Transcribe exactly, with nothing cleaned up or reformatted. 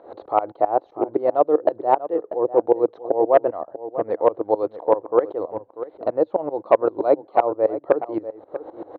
podcast will be another adapted OrthoBullets Core webinar from the OrthoBullets Core curriculum, and this one will cover leg calve per these